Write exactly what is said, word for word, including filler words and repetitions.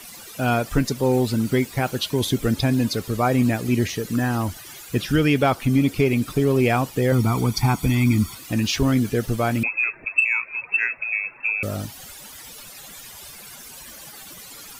uh, principals and great Catholic school superintendents are providing that leadership now. It's really about communicating clearly out there about what's happening and, and ensuring that they're providing uh,